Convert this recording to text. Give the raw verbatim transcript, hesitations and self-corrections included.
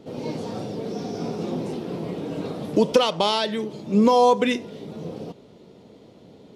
o trabalho nobre